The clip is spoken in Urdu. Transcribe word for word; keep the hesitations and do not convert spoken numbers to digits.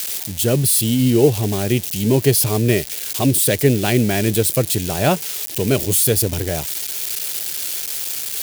جب سی ای او ہماری ٹیموں کے سامنے ہم سیکنڈ لائن مینیجرز پر چلایا تو میں غصے سے بھر گیا۔